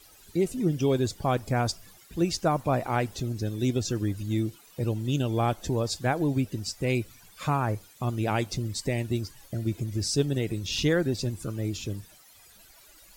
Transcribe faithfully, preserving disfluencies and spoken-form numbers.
If you enjoy this podcast, please stop by iTunes and leave us a review. It'll mean a lot to us. That way we can stay high on the iTunes standings and we can disseminate and share this information